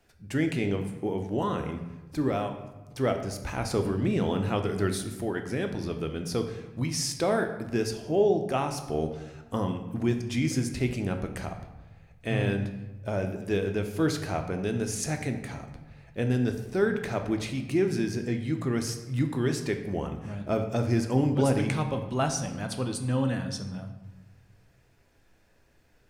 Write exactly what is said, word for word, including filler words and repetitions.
drinking of, of wine throughout throughout this Passover meal, and how there, there's four examples of them. And so we start this whole gospel um, with Jesus taking up a cup, and uh, the, the first cup, and then the second cup, and then the third cup, which he gives is a Eucharist, Eucharistic one, right, of, of his own blood. It's the cup of blessing. That's what it's known as in the